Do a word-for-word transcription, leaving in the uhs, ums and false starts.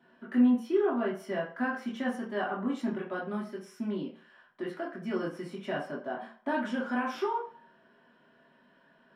прокомментировать, э, как сейчас это обычно преподносят СМИ. То есть как делается сейчас это? Так же хорошо